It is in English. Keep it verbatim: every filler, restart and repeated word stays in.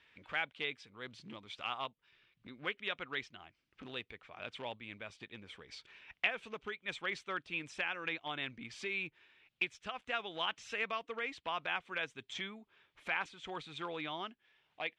and crab cakes and ribs and other stuff. I'll, wake me up at race nine for the late pick five. That's where I'll be invested in this race. As for the Preakness, race thirteen, Saturday on N B C. It's tough to have a lot to say about the race. Bob Baffert has the two fastest horses early on. Like,